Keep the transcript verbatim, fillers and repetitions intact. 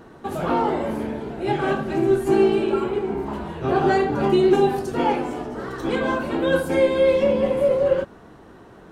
Wir machen Musik, da bleibt die Luft weg. Wir machen Musik.